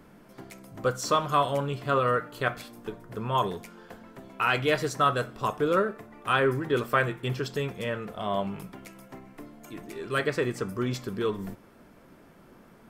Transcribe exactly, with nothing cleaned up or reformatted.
but somehow only Heller kept the, the model. I guess it's not that popular. I really find it interesting, and um, it, it, like I said, it's a breeze to build.